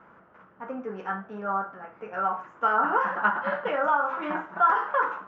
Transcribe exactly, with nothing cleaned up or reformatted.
I think to be auntie lor like take a lot of stuff take a lot of free stuff